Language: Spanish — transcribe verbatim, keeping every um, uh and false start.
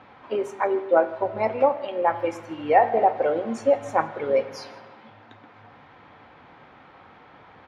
Es habitual comerlo en la festividad de la provincia San Prudencio.